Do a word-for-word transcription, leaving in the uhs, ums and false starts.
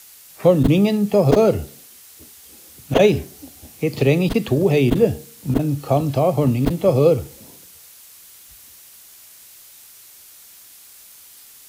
Honningen til hør. Nei, jeg trenger ikke to hele, men kan ta honningen til hør.